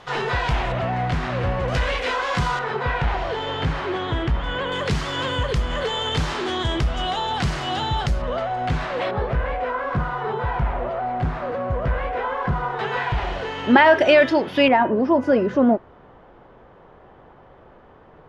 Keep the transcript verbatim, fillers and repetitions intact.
Mac Air 二虽然无数次与树木